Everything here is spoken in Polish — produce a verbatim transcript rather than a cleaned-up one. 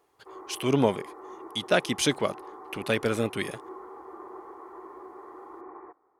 szturmowych. I taki przykład tutaj prezentuję.